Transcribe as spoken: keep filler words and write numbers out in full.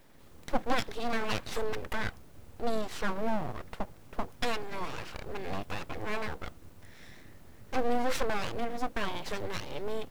ทุกอย่างที่เราอยากทำมันก็มีเขาอยู่ทุกทุกอันเลยค่ะมันเลยกลายเป็นว่าเราแบบเราไม่รู้สบายไม่รู้จะไปทางไหนไม่